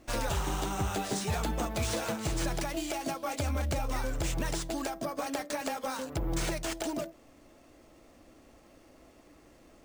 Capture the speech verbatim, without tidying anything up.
Shirampabusha sakari alaba ya madaba nachikula paba na kalaba